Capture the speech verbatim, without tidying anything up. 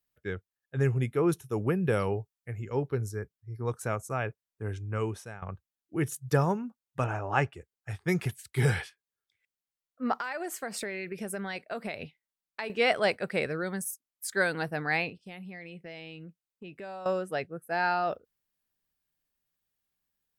And then when he goes to the window and he opens it, he looks outside, there's no sound. It's dumb, but I like it. I think it's good. I was frustrated because I'm like, okay, I get like, okay, the room is screwing with him, right? He can't hear anything. He goes, like, looks out.